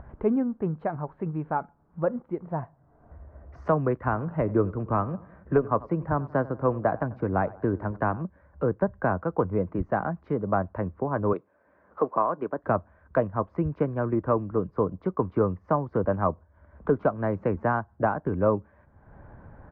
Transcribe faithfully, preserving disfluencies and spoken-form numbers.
thế nhưng tình trạng học sinh vi phạm vẫn diễn ra. Sau mấy tháng hè đường thông thoáng, lượng học sinh tham gia giao thông đã tăng trở lại từ tháng tám ở tất cả các quận huyện thị xã trên địa bàn thành phố Hà Nội. Không khó để bắt gặp cảnh học sinh chen nhau lưu thông lộn xộn trước cổng trường sau giờ tan học. Thực trạng này xảy ra đã từ lâu.